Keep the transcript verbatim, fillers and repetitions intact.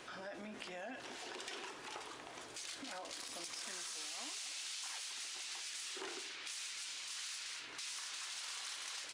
Let me get out some tinfoil.